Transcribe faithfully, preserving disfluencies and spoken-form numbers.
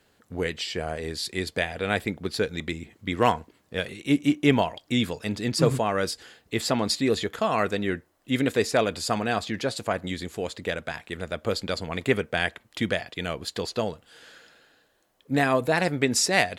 which uh, is is bad, and I think would certainly be be wrong, uh, I- I- immoral, evil. In insofar mm-hmm. as if someone steals your car, then you're even if they sell it to someone else, you're justified in using force to get it back. Even if that person doesn't want to give it back, too bad. You know, it was still stolen. Now, that having been said,